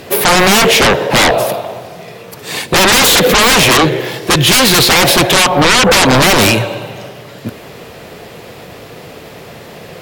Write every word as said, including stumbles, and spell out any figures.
financial health. Now, it may surprise you that Jesus actually talked more about money